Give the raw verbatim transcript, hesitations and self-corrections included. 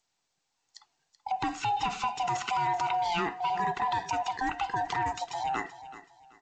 I pazienti affetti da sclerodermia vengono prodotti anticorpi contro la titina.